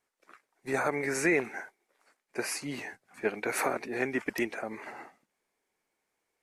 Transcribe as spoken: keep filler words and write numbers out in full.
Wir haben gesehen, dass Sie während der Fahrt Ihr Handy bedient haben.